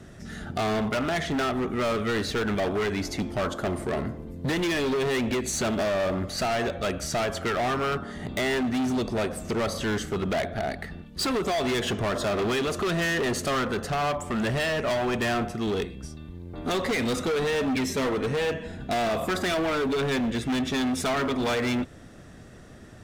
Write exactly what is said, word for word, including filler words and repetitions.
Um, but I'm actually not r- very certain about where these two parts come from. Then you're going to go ahead and get some um, side like side skirt armor, and these look like thrusters for the backpack. So with all the extra parts out of the way, let's go ahead and start at the top from the head all the way down to the legs. Okay, let's go ahead and get started with the head. Uh, first thing I wanted to go ahead and just mention, sorry about the lighting.